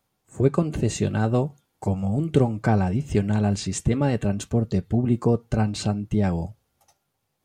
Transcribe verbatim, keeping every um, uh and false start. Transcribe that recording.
Fue concesionado como un troncal adicional al sistema de transporte público Transantiago.